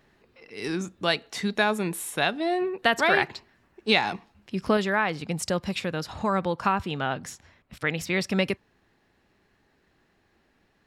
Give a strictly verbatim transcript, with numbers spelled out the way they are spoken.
is like two thousand seven. That's right? Correct. Yeah. If you close your eyes, you can still picture those horrible coffee mugs. If Britney Spears can make it